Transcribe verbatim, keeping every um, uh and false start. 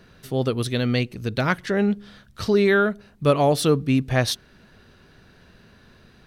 that was going to make the doctrine clear, but also be pastoral.